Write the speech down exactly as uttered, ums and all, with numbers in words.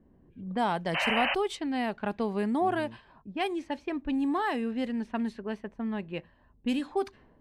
Да, да, червоточины, кротовые норы. Мгм. Я не совсем понимаю, и уверена, со мной согласятся многие, переход